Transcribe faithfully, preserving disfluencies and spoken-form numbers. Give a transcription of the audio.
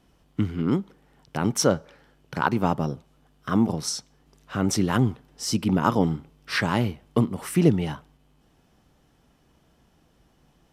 Mhm. Tanzer, Tradiwaberl, Ambros, Hansi Lang, Sigi Maron, Schei und noch viele mehr.